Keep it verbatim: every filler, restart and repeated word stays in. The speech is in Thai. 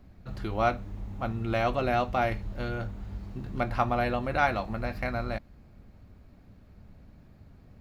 ถือว่ามันแล้วก็แล้วไปเออมันทำอะไรเราไม่ได้หรอกมันได้แค่นั้นแหละ